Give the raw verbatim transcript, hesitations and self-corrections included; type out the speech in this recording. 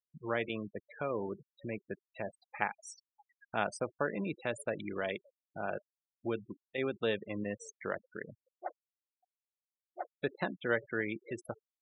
writing the code to make the test pass. Uh, so for any test that you write, uh, would they would live in this directory. The temp directory is the